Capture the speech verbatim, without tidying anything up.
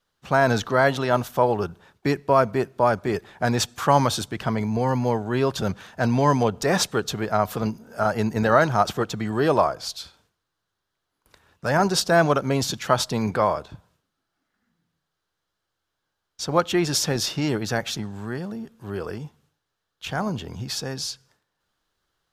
plan has gradually unfolded, bit by bit by bit, and this promise is becoming more and more real to them, and more and more desperate to be, uh, for them uh, in, in their own hearts for it to be realized. They understand what it means to trust in God. So what Jesus says here is actually really, really challenging. He says,